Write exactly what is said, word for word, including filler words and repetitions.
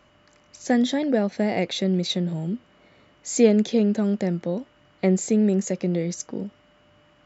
Sunshine Welfare Action Mission Home Sian Keng Tong Temple and Xinmin Secondary School